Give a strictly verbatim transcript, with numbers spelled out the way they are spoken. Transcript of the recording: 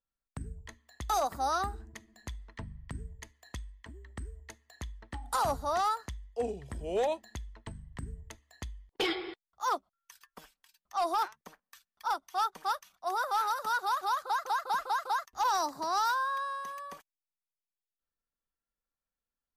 Ojo. Ojo. Ojo. Oh. Ojo. Ojo. Ojo. Ojo.